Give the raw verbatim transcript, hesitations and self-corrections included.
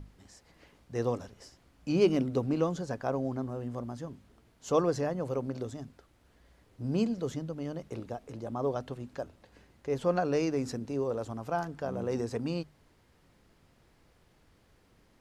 de dólares. Y en el dos mil once sacaron una nueva información. Solo ese año fueron mil doscientos. mil doscientos millones el, el llamado gasto fiscal, que son la ley de incentivo de la zona franca, la ley de semillas.